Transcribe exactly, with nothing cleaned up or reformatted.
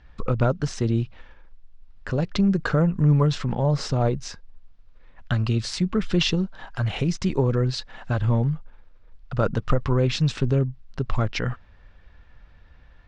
about the city, collecting the current rumours from all sides, and gave superficial and hasty orders at home about the preparations for their departure.